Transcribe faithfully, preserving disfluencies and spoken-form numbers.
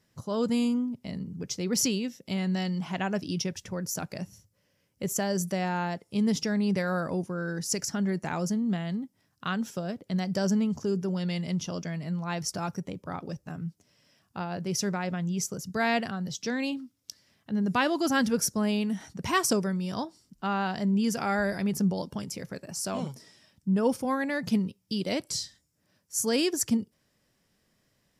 clothing, and which they receive, and then head out of Egypt towards Succoth. It says that in this journey, there are over six hundred thousand men on foot, and that doesn't include the women and children and livestock that they brought with them. Uh, they survive on yeastless bread on this journey. And then the Bible goes on to explain the Passover meal. Uh, and these are, I made some bullet points here for this. So mm. no foreigner can eat it. Slaves can